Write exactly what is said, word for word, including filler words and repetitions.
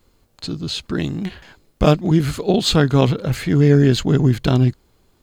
to the spring. But we've also got a few areas where we've done